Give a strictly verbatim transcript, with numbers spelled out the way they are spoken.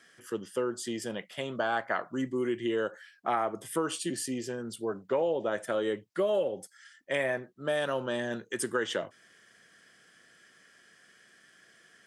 for the third season. It came back, got rebooted here. Uh, but the first two seasons were gold, I tell you, gold. And man, oh man, it's a great show.